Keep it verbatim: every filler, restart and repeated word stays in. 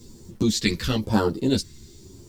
boosting compound in a